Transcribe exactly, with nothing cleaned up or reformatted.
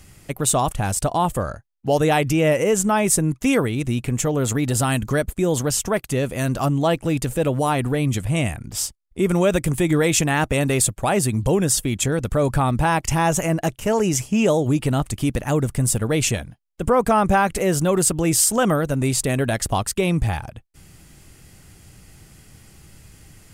Microsoft has to offer. While the idea is nice in theory, the controller's redesigned grip feels restrictive and unlikely to fit a wide range of hands. Even with a configuration app and a surprising bonus feature, the Pro Compact has an Achilles heel weak enough to keep it out of consideration. The Pro Compact is noticeably slimmer than the standard Xbox gamepad.